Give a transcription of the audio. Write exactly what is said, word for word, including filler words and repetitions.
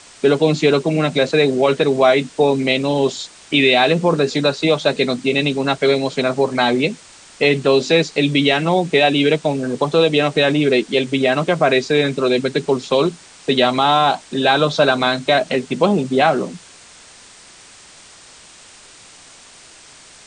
yo lo considero como una clase de Walter White con menos ideales, por decirlo así, o sea, que no tiene ningún apego emocional por nadie. Entonces, el villano queda libre, con el puesto de villano queda libre, y el villano que aparece dentro de Better Call Saul se llama Lalo Salamanca. El tipo es el diablo.